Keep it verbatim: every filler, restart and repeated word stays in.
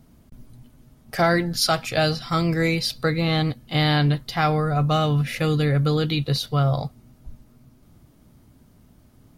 Cards such as Hungry Spriggan and Tower Above show their ability to swell.